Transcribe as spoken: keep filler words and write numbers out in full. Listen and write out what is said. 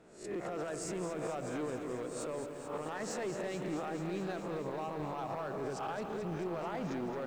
Because I've seen what God's doing through it. So when I say thank you, I mean that from the bottom of my heart, because I couldn't do what I do